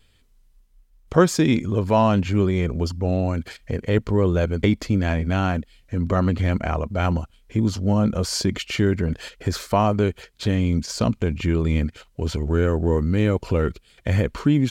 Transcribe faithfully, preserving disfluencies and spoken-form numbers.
Percy LaVon Julian was born on April eleventh, eighteen ninety-nine in Birmingham, Alabama. He was one of six children. His father, James Sumter Julian, was a railroad mail clerk and had previously